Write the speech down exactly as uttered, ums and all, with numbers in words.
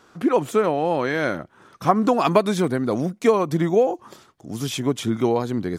필요 없어요. 예. 감동 안 받으셔도 됩니다. 웃겨드리고 웃으시고 즐거워하시면 되겠습니다.